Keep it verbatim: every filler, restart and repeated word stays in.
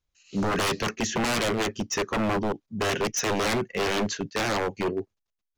Gure etorkizuna erabekitzeko modu berritzailean erantzutea dagokigu.